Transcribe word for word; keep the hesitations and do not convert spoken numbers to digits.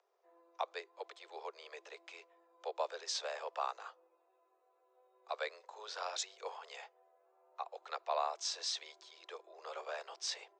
aby obdivuhodnými triky pobavili svého pána. A venku září ohně a okna paláce svítí do únorové noci.